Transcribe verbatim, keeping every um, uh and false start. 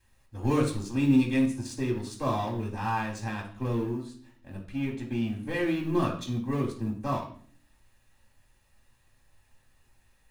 The horse was leaning against the stable stall with eyes half closed and appeared to be very much engrossed in thought.